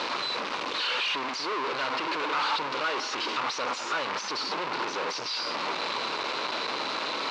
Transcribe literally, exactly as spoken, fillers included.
steht so in Artikel achtunddreißig Absatz eins des Grundgesetzes.